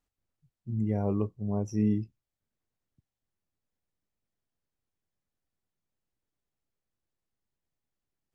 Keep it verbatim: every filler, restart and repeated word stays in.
Diablo, como así?